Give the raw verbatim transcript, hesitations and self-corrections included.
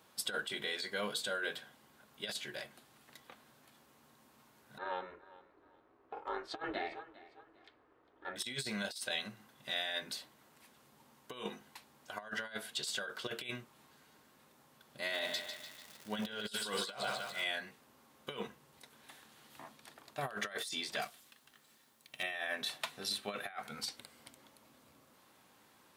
started two days ago. It started yesterday. Um, on Sunday, I was using this thing and boom, the hard drive just started clicking and Windows froze up and boom, the hard drive seized up. And this is what happens.